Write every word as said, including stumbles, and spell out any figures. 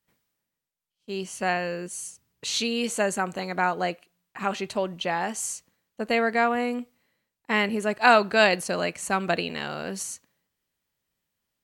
he says, she says something about like how she told Jess that they were going. And he's like, oh, good. So like somebody knows.